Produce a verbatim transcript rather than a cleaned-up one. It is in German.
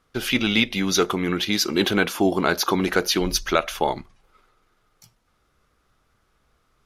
für viele Lead-User-Communities und Internetforen als Kommunikationsplattform.